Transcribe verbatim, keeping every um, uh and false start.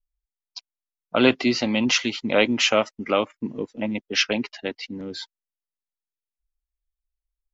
Alle diese menschlichen Eigenschaften laufen auf eine Beschränktheit hinaus.